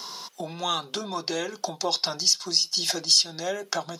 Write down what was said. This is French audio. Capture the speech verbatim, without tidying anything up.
Au moins deux modèles comportent un dispositif additionnel permettant